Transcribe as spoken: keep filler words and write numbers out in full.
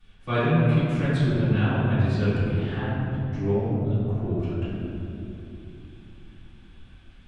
If I don't keep friends with her now, I deserve to be hanged, drawn, and quartered.